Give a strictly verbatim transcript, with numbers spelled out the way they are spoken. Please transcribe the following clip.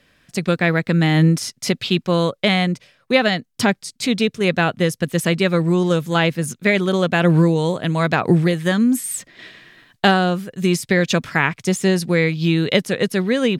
It's a book I recommend to people. And we haven't talked too deeply about this, but this idea of a rule of life is very little about a rule and more about rhythms of these spiritual practices where you, it's a, it's a really